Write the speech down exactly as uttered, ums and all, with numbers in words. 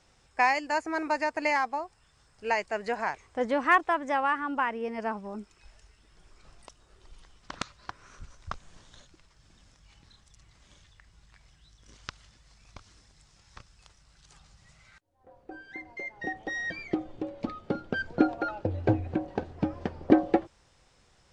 काल दस मन बजत ले आबो लाई तब जोहार तो जोहार तब जवा हम बारिये ने रहबो।